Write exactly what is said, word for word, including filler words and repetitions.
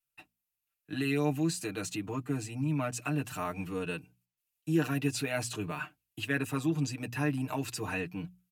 Leo wusste, dass die Brücke sie niemals alle tragen würde. Ihr reitet zuerst rüber. Ich werde versuchen, sie mit Taldin aufzuhalten.